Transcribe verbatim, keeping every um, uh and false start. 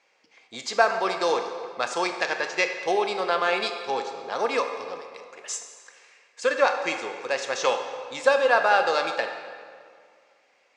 一番堀通り、まあ、そういった形で通りの名前に当時の名残を留めております。それではクイズをお答えしましょう。イザベラ・バードが見た